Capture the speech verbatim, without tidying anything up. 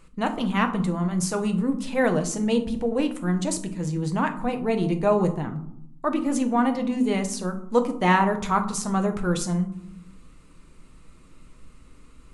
Nothing happened to him, and so he grew careless and made people wait for him just because he was not quite ready to go with them, or because he wanted to do this or look at that or talk to some other person.